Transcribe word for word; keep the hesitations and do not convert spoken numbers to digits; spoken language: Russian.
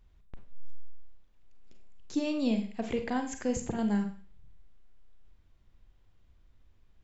кения африканская страна